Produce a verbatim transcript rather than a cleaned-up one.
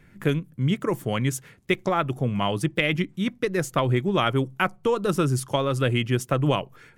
webcam, microfones, teclado com mouse e pad e pedestal regulável a todas as escolas da rede estadual.